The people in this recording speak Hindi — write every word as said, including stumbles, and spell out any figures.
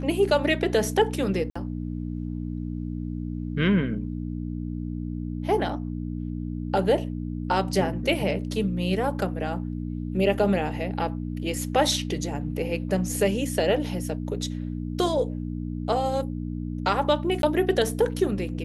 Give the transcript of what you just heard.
नहीं कमरे पे दस्तक क्यों देता? हम्म है ना? अगर आप जानते हैं कि मेरा कमरा मेरा कमरा है, आप ये स्पष्ट जानते हैं, एकदम सही सरल है सब कुछ, तो आ, आप अपने कमरे पे दस्तक क्यों देंगे?